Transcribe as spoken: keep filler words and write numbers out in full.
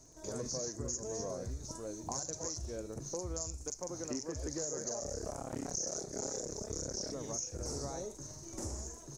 One fire grip on the right. It's ready. Keep it together. Hold on. They're probably gonna keep it together, guys. Gonna rush it. Right.